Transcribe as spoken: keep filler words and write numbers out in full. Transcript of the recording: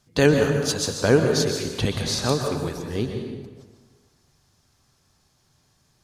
Donuts as a bonus if you take a selfie with me.